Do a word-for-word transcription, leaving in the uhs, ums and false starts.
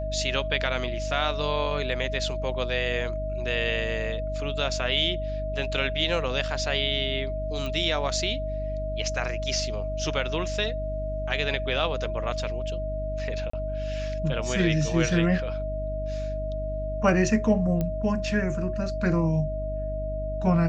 sirope caramelizado y le metes un poco de, de frutas ahí dentro del vino, lo dejas ahí un día o así y está riquísimo, súper dulce. Hay que tener cuidado porque te emborrachas mucho, pero, pero muy sí, rico, sí, muy rico. Ve, parece como un ponche de frutas, pero con